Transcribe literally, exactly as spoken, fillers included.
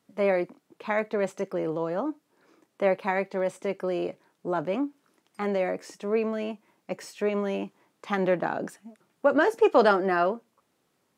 They are characteristically loyal, they're characteristically loving, and they're extremely, extremely tender dogs. What most people don't know